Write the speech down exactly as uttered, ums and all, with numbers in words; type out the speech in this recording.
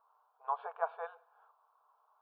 No sé qué hacer